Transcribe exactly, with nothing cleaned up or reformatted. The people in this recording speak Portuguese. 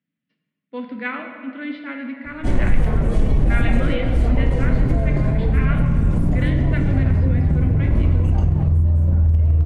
Portugal entrou em estado de calamidade. Na Alemanha, um desastre de infecções está alto. Grandes aglomerações foram proibidas.